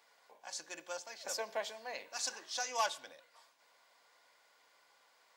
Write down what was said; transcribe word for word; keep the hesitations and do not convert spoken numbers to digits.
That's a good impersonation. That's an impression of me. That's a good... Shut your eyes for a minute.